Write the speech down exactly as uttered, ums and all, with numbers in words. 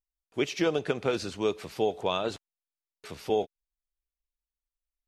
Which German composers work for four choirs? For four